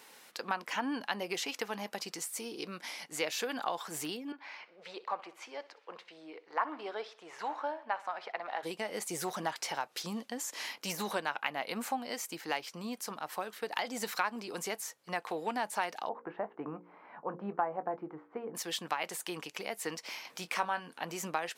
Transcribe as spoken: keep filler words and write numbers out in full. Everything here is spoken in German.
Man kann an der Geschichte von Hepatitis C eben sehr schön auch sehen, wie kompliziert und wie langwierig die Suche nach solch einem Erreger ist, die Suche nach Therapien ist, die Suche nach einer Impfung ist, die vielleicht nie zum Erfolg führt. All diese Fragen, die uns jetzt in der Corona-Zeit auch beschäftigen und die bei Hepatitis C inzwischen weitestgehend geklärt sind, die kann man an diesem Beispiel